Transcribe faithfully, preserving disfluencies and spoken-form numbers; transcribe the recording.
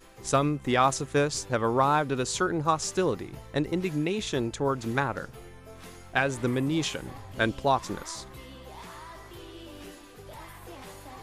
Some theosophists have arrived at a certain hostility and indignation towards matter, as the Manichean and Platonists.